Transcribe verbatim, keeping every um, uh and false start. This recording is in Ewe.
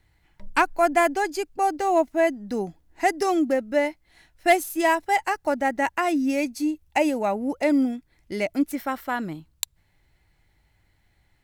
Akɔdadɔdzikpɔdɔwɔƒe do hedo ŋugbe be ƒe sia ƒe akɔdada ayi edzi eye wòawu enu le ŋutifafa me.